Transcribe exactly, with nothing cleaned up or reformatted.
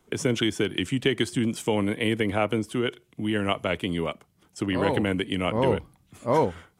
essentially said, if you take a student's phone and anything happens to it, we are not backing you up. So we oh. recommend that you not oh. do it. Oh,